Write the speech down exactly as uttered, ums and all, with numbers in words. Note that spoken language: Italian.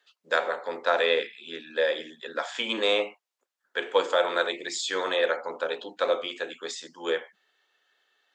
dal raccontare il, il, la fine per poi fare una regressione e raccontare tutta la vita di questi due